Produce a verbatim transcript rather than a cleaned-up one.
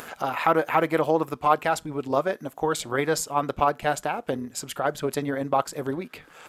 uh, how to how to get a hold of the podcast, we would love it. And of course, rate us on the podcast app and subscribe so it's in your inbox every week.